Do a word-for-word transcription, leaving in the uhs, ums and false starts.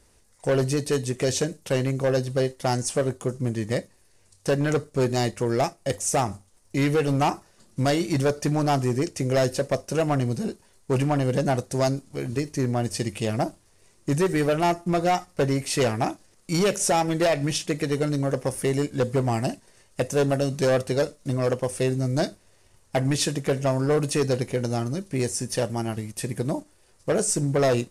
Collegiate education training college by transfer റിക്രൂട്ട്മെൻറ്റിൻ്റെ തിരഞ്ഞെടുപ്പിനായിട്ടുള്ള exam ഈ വരുന്ന May ഇരുപത്തിമൂന്നാം തീയതി തിങ്കളാഴ്ച പത്തര മണി മുതൽ ഒരു മണി വരെ നടത്തുവാൻ വേണ്ടി തീരുമാനിച്ചിരിക്കുകയാണ്. ഇത് വിവരണാത്മക പരീക്ഷയാണ്. ഈ എക്സാമിൻ്റെ അഡ്മിഷൻ ടിക്കറ്റുകൾ നിങ്ങളുടെ പ്രൊഫൈലിൽ ലഭ്യമാണ്. എത്രയും പെട്ടെന്ന് ഉദ്യോഗാർത്ഥികൾ നിങ്ങളുടെ പ്രൊഫൈലിൽ നിന്ന് admission ticket download ചെയ്തെടുക്കേണ്ടതാണെന്ന് P S C chairman അറിയിച്ചിരിക്കുന്നു. വളരെ സിമ്പിളായി